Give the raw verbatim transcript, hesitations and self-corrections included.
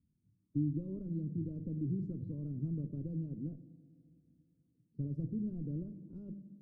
Tiga orang yang tidak akan dihisab seorang hamba padanya adalah, salah satunya adalah